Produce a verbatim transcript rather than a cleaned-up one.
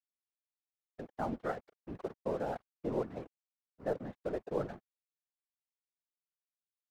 El soundtrack incorpora y une de Ernesto Lecuona.